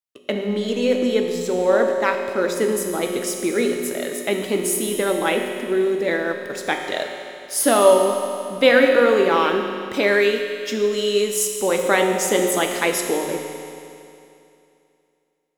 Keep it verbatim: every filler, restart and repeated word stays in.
immediately absorb that person's life experiences and can see their life through their perspective. So very early on, Perry, Julie's boyfriend since like high school, they